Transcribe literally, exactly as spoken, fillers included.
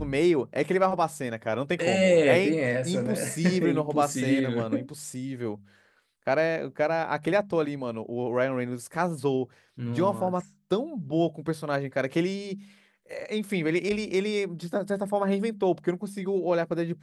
no meio, é que ele vai roubar a cena, cara. Não tem como. É, é tem essa, impossível né? não roubar a cena, mano. Impossível. O cara, é, o cara, aquele ator ali, mano, o Ryan Reynolds casou Nossa. de uma forma tão boa com o personagem, cara, que ele, enfim, ele, ele, ele de certa forma reinventou, porque eu não consigo olhar pra Deadpool